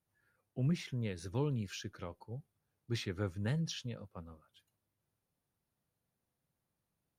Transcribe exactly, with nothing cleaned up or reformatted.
Umyślnie zwolniwszy kroku, by się wewnętrznie opanować.